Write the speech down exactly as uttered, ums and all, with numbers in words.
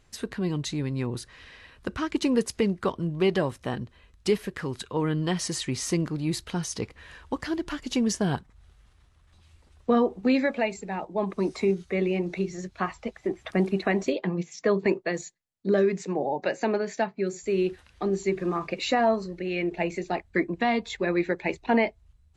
for coming on to you and yours. The packaging that's been gotten rid of then, difficult or unnecessary single-use plastic, what kind of packaging was that? Well, we've replaced about one point two billion pieces of plastic since twenty twenty, and we still think there's loads more. But some of the stuff you'll see on the supermarket shelves will be in places like fruit and veg, where we've replaced punnet,